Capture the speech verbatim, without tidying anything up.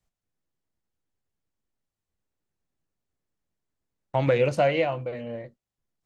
Hombre, yo lo sabía, hombre.